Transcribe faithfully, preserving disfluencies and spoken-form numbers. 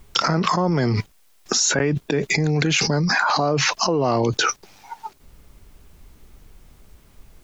"An omen," said the Englishman half aloud.